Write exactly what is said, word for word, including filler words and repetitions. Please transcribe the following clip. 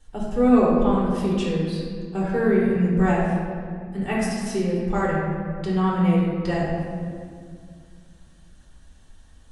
A throw upon the features, a hurry in the breath, an ecstasy of parting, denominated death.